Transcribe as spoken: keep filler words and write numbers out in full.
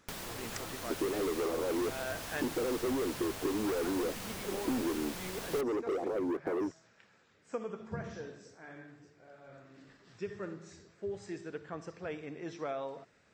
Regionales de la radio. Y para los oyentes de día a día, siguen todo lo que la radio sabe. Some of the pressures and um, different forces that have come to play in Israel.